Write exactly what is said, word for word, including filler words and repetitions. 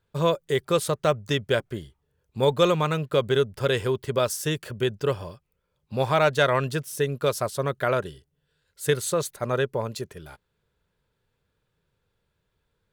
ପ୍ରାୟ ଏକ ଶତାବ୍ଦୀ ବ୍ୟାପୀ ମୋଗଲମାନଙ୍କ ବିରୁଦ୍ଧରେ ହେଉଥିବା ଶିଖ୍ ବିଦ୍ରୋହ ମହାରାଜା ରଣଜିତ୍ ସିଂଙ୍କ ଶାସନ କାଳରେ ଶୀର୍ଷ ସ୍ଥାନରେ ପହଞ୍ଚିଥିଲା ।